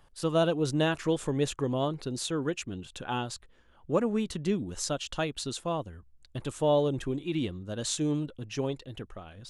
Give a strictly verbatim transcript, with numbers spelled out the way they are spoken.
so that it was natural for Miss Grammont and Sir Richmond to ask, "What are we to do with such types as father?" and to fall into an idiom that assumed a joint enterprise.